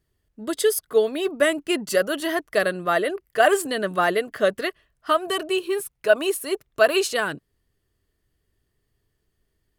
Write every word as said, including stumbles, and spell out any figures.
بہٕ چھس قومی بینک کہ جدوجہد کرن والین قرض نِنہٕ والین خٲطرٕ ہمدردی ہنٛز کمی سۭتۍ پریشان۔